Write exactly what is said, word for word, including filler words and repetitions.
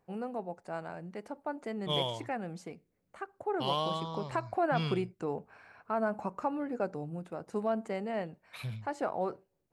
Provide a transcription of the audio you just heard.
먹는 거 먹잖아. 근데 첫 번째는 어, 멕시칸 음식. 타코를 먹고 싶고, 아, 타코나 음, 브리또. 아, 난 과카몰리가 너무 좋아. 두 번째는 사실 어,